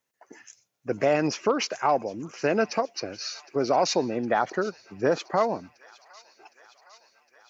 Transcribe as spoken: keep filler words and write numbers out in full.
The band's first album, Thanatopsis, was also named after this poem.